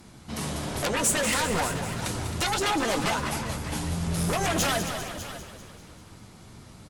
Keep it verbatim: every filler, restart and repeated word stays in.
And once they had one, there was no going back. No one tried